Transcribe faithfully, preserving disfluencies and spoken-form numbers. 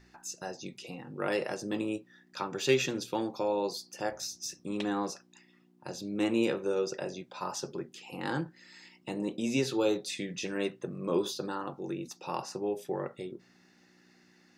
as you can, right? As many conversations, phone calls, texts, emails, as many of those as you possibly can. And the easiest way to generate the most amount of leads possible for a